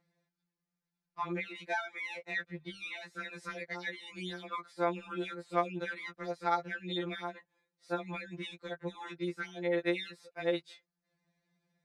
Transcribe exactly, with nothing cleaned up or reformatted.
America में F D A सन सरकारी नियामक समूलक सौंदर्य प्रसाधन निर्माण संबंधी कठोर दिशा निर्देश अछि।